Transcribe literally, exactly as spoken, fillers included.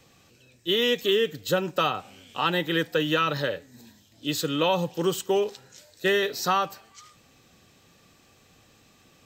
एक एक जनता आने के लिए तैयार है इस लौह पुरुष को के साथ